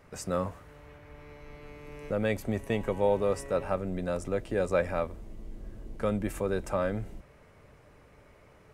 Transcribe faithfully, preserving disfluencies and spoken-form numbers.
The snow. That makes me think of all those that haven't been as lucky as I have, gone before their time.